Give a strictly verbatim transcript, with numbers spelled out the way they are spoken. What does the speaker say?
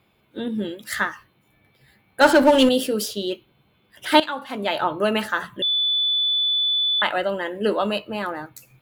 อือฮึ ค่ะ ก็คือพรุ่งนี้มี คิว ชีต ให้เอาแผ่นใหญ่ออกด้วยไหมคะ? หรือ แปะไว้ตรงนั้น หรือว่าไม่ ไม่เอาแล้ว?